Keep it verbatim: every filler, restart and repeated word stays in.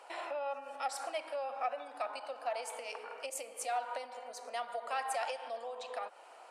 Aș spune că avem un capitol care este esențial pentru, cum spuneam, vocația etnologică.